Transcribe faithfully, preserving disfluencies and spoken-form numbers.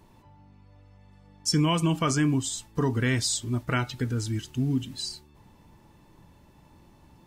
Se nós não fazemos progresso na prática das virtudes,